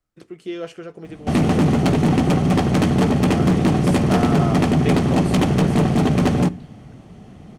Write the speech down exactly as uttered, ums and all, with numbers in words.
porque eu acho que eu já comentei com você. Mas tá bem próximo.